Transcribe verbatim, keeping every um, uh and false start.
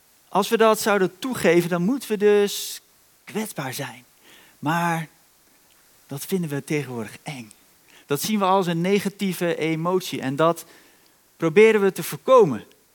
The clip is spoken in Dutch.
Als we dat zouden toegeven, dan moeten we dus kwetsbaar zijn. Maar dat vinden we tegenwoordig eng. Dat zien we als een negatieve emotie en dat proberen we te voorkomen.